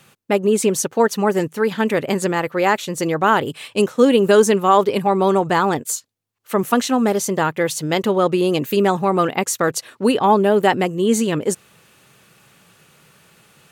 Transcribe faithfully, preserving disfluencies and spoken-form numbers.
Magnesium supports more than three hundred enzymatic reactions in your body, including those involved in hormonal balance. From functional medicine doctors to mental well-being and female hormone experts, we all know that magnesium is